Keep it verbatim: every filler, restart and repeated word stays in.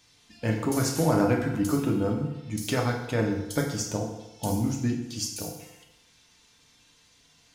Elle correspond à la République autonome du Karakalpakistan en Ouzbékistan.